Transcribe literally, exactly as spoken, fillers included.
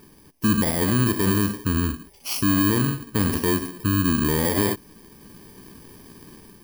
Die Wahlen rennen in Schulen und rechten die Lehrer